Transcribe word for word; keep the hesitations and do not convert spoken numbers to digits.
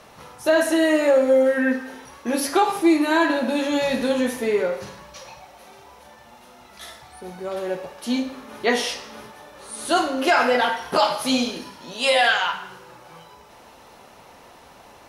Ça c'est euh, le score final de jeu, de jeu fait. Euh. Sauvegarder la partie. Yes. Sauvegarder la partie. Yeah.